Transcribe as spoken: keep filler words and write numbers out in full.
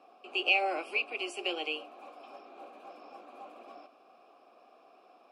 The error of reproducibility.